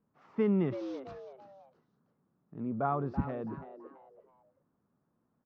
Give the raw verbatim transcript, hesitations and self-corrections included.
Finished. And he bowed his head.